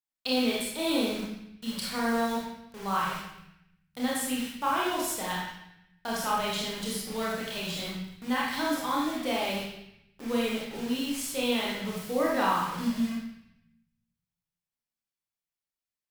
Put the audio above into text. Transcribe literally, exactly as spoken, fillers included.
and it's in eternal life. And that's the final step of salvation, which is glorification. And that comes on the day when we stand before God. Mm-hmm.